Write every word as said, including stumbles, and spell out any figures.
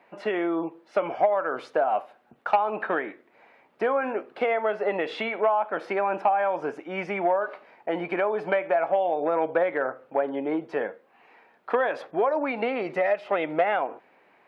To some harder stuff, concrete. Doing cameras into sheetrock or ceiling tiles is easy work, and you can always make that hole a little bigger when you need to. Chris, what do we need to actually mount